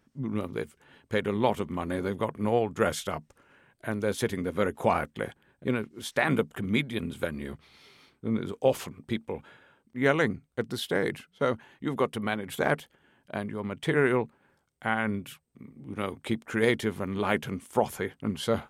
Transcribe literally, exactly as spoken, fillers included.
You know, they've paid a lot of money, they've gotten all dressed up, and they're sitting there very quietly. In a stand-up comedians venue, and there's often people yelling at the stage. So you've got to manage that and your material and, you know, keep creative and light and frothy. And so